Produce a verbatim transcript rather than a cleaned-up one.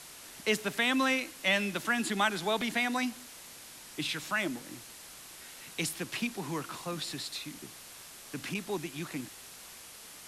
It's the family and the friends who might as well be family. It's your family. It's the people who are closest to you, the people that you can